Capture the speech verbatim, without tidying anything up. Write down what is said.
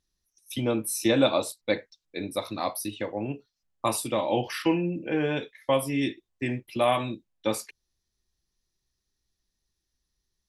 finanzielle Aspekt in Sachen Absicherung. Hast du da auch schon äh, quasi den Plan, das